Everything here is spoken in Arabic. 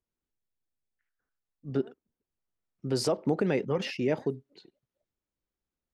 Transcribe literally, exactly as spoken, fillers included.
ب... بالظبط، ممكن ما يقدرش ياخد.